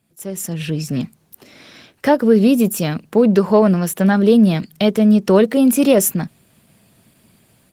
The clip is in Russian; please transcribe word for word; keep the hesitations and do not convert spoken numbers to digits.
процесса жизни. Как вы видите, путь духовного становления — это не только интересно,